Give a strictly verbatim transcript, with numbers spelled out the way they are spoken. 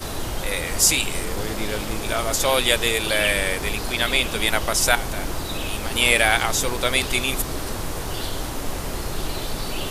eh, sì, voglio dire, la, la soglia del, dell'inquinamento viene abbassata in maniera assolutamente ininfluente.